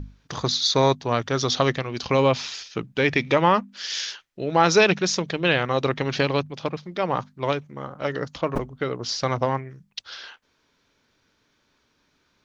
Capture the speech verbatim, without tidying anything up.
تخصصات وهكذا. اصحابي كانوا بيدخلوها بقى في بداية الجامعة، ومع ذلك لسه مكملة يعني، اقدر اكمل فيها لغاية ما اتخرج من الجامعة، لغاية ما اجي اتخرج وكده. بس انا طبعا